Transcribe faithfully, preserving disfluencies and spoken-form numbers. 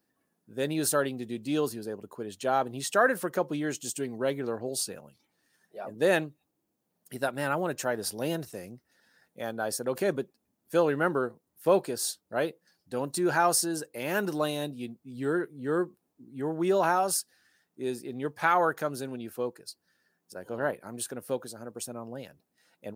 Then he was starting to do deals. He was able to quit his job, and he started for a couple of years just doing regular wholesaling. Yeah. And then he thought, man, I want to try this land thing. And I said, okay, but Phil, remember, focus, right? Don't do houses and land. You, your, your, your wheelhouse is, and your power comes in when you focus. He's like, all right, I'm just going to focus one hundred percent on land. And